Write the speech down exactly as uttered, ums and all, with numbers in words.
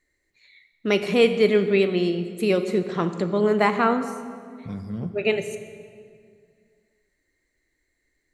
My kid didn't really feel too comfortable in that house. Mhm. We're gonna